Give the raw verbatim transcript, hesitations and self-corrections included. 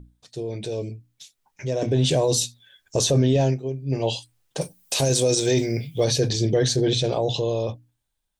So, und ähm, ja, dann bin ich aus, aus familiären Gründen und auch teilweise wegen, weiß ja, diesen Brexit bin ich dann auch äh,